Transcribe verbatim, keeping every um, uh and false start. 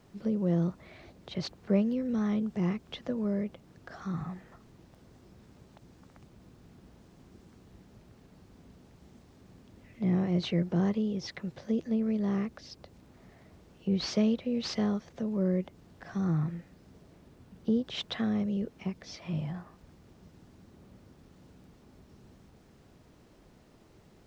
simply will just bring your mind back to the word calm. Now, as your body is completely relaxed, you say to yourself the word calm each time you exhale.